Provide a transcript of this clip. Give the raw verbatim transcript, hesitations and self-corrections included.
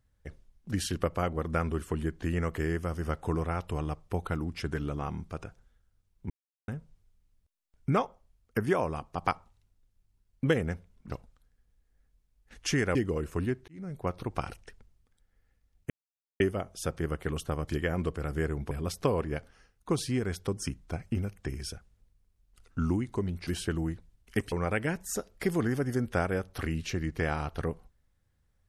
disse il papà guardando il fogliettino che Eva aveva colorato alla poca luce della lampada. Bene? No, è viola, papà. Bene, no. C'era, piegò il fogliettino in quattro parti. Eva sapeva che lo stava piegando per avere un po' alla storia, così restò zitta in attesa. Lui cominciò, disse lui, e una ragazza che voleva diventare attrice di teatro.